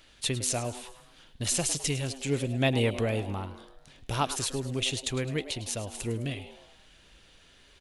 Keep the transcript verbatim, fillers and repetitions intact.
To himself, necessity has driven many a brave man. Perhaps this one wishes to enrich himself through me.